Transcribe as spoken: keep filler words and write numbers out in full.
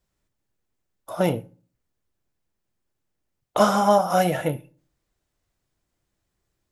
はい。ああ、はいはい。